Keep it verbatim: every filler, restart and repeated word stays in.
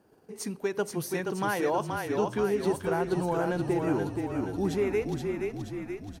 cinquenta por cento maior do que o registrado no ano anterior. O gerente